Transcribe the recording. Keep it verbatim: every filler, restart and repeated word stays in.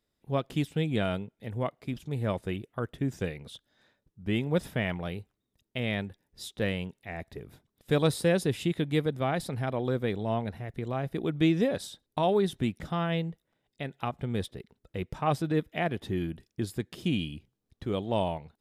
What keeps me young and what keeps me healthy are two things: being with family and staying active. Phyllis says if she could give advice on how to live a long and happy life, it would be this: always be kind and optimistic. A positive attitude is the key to a long